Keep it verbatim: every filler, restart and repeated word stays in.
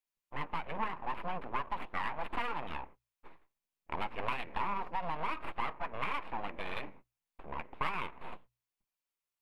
Bapak Iwan listening to what the squirrel was telling you. And if you made those, then the next step would naturally be to make plans.